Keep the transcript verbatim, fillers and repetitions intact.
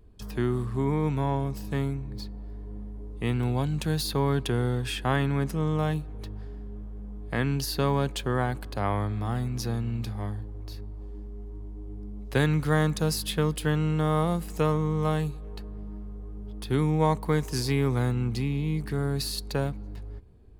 through whom all things in wondrous order shine with light, and so attract our minds and hearts. Then grant us, children of the light, to walk with zeal and eager step